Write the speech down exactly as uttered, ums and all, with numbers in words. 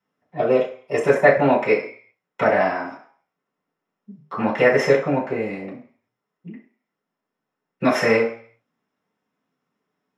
A ver, esta está como que para, como que ha de ser como que, no sé,